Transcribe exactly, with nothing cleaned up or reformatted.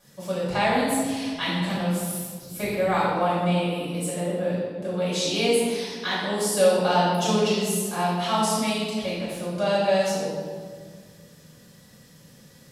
for the parents and kind of figure out why Mary is a little bit the way she is. And also um, George's um, housemaid, played by Phil Berger, so